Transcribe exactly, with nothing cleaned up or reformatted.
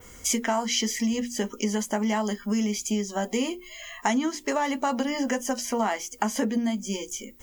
секал счастливцев и заставлял их вылезти из воды, они успевали побрызгаться всласть, особенно дети.